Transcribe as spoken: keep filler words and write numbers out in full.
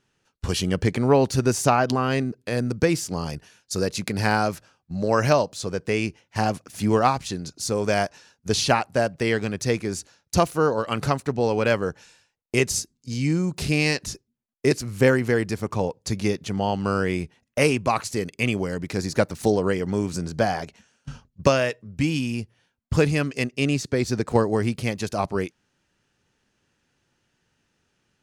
pushing a pick and roll to the sideline and the baseline so that you can have more help, so that they have fewer options, so that the shot that they are going to take is tougher or uncomfortable or whatever. It's you can't it's very, very difficult to get Jamal Murray, A, boxed in anywhere because he's got the full array of moves in his bag, but B, put him in any space of the court where he can't just operate